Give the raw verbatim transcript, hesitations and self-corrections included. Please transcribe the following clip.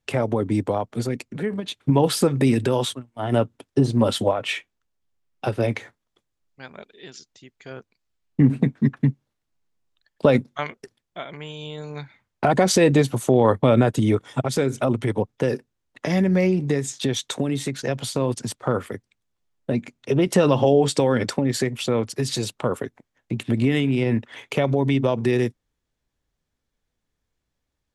Cowboy Bebop. It's like pretty much most of the Adult Swim lineup is must watch, I think. Man, that is a deep cut. Like I'm, I mean, like I said this before, well, not to you. I've said this to other people that anime that's just twenty-six episodes is perfect. Like if they tell the whole story in twenty-six episodes, it's just perfect. Like, beginning and Cowboy Bebop did it.